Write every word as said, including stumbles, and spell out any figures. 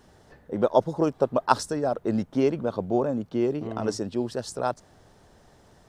Ik ben opgegroeid tot mijn achtste jaar in Nikeri. Ik ben geboren in Nikeri, mm. aan de Sint-Josefstraat.